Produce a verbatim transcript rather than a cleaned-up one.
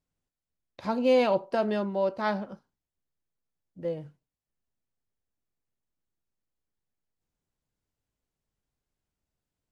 방에 없다면 뭐 다, 네.